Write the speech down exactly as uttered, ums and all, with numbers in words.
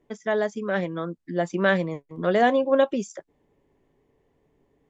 muestra las imágenes, no, las imágenes, no le da ninguna pista.